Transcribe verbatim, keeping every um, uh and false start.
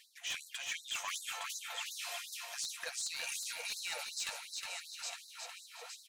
As you can see,